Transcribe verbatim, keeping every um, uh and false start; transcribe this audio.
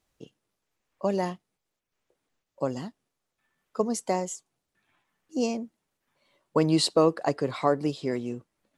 Hola, hola, ¿cómo estás? Bien. When you spoke, I could hardly hear you.